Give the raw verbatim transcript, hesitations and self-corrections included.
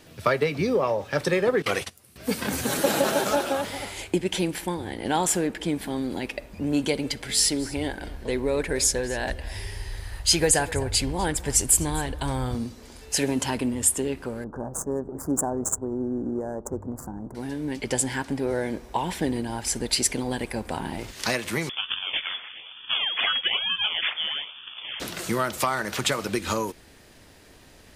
If I date you, I'll have to date everybody. It became fun, and also it became fun, like, me getting to pursue him. They wrote her so that she goes after what she wants, but it's not um, sort of antagonistic or aggressive. She's obviously uh, taking a shine to him. It doesn't happen to her often enough so that she's going to let it go by. I had a dream. You were on fire, and I put you out with a big hose.